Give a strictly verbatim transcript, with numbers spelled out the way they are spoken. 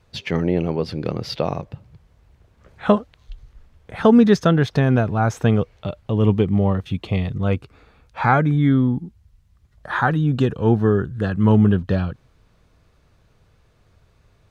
this journey and I wasn't going to stop. Help, help me just understand that last thing a, a little bit more if you can. Like, how do you, how do you get over that moment of doubt?